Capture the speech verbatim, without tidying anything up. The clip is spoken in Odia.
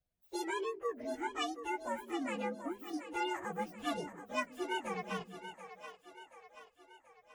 ଏମାନଙ୍କୁ ଗୃହପାଳିତ ପଶୁମାନଙ୍କୁ ଶୀତଳ ଅବସ୍ଥାରେ ରଖିବା ଦରକାର।